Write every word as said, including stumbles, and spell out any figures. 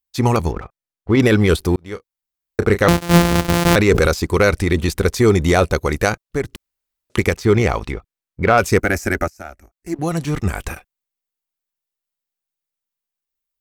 lavoro. Qui nel mio studio, precauzioni per assicurarti registrazioni di alta qualità per tutte le applicazioni audio. Grazie per essere passato e buona giornata.